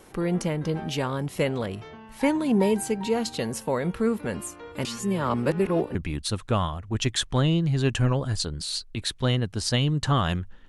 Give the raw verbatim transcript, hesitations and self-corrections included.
Superintendent John Finley. Finley made suggestions for improvements and attributes of God, which explain his eternal essence, explain at the same time